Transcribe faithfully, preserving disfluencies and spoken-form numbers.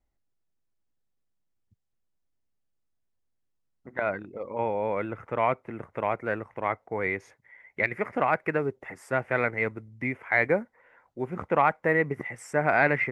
لا ال- اه اه الاختراعات الاختراعات لا الاختراعات كويسة. يعني في اختراعات كده بتحسها فعلا هي بتضيف حاجة، وفي اختراعات تانية بتحسها قلشت